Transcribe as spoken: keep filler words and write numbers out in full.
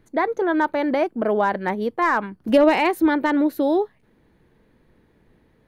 dan celana pendek berwarna hitam. G W S mantan musuh